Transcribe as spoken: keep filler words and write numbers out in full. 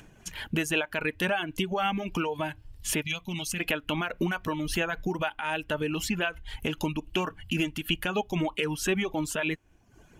Desde la carretera antigua a Monclova, se dio a conocer que al tomar una pronunciada curva a alta velocidad, el conductor, identificado como Eusebio González,